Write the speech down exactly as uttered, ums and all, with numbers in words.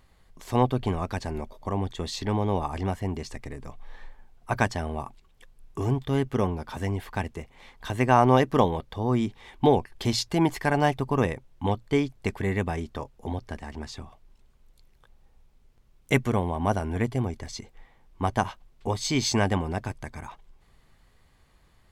その時の赤ちゃんの心持ちを知るものはありませんでしたけれど、赤ちゃんはうんとエプロンが風に吹かれて、風があのエプロンを遠い、もう決して見つからないところへ持って行ってくれればいいと思ったでありましょう。エプロンはまだ濡れてもいたし、また惜しい品でもなかったから、